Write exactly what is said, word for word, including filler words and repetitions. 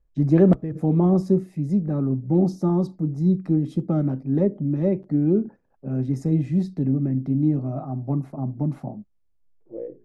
Je dirais ma performance physique dans le bon sens pour dire que je ne suis pas un athlète, mais que euh, j'essaye juste de me maintenir euh, en bonne, en bonne forme. Ouais.